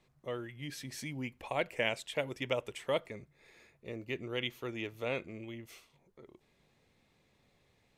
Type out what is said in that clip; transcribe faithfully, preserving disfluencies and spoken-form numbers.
our U C C Week podcast, chat with you about the truck and, and getting ready for the event. And we've